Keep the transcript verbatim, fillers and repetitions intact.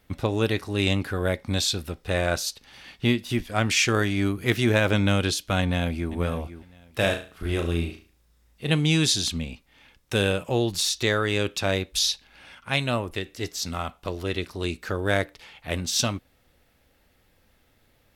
politically incorrectness of the past. You, you, I'm sure you, if you haven't noticed by now, you will. That really, it amuses me. The old stereotypes. I know that it's not politically correct, and some